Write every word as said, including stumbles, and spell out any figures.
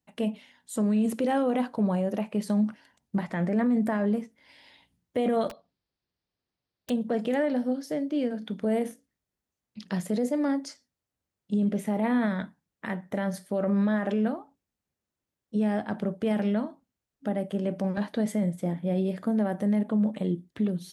que son muy inspiradoras, como hay otras que son bastante lamentables, pero en cualquiera de los dos sentidos tú puedes hacer ese match y empezar a, a transformarlo y a apropiarlo para que le pongas tu esencia. Y ahí es cuando va a tener como el plus.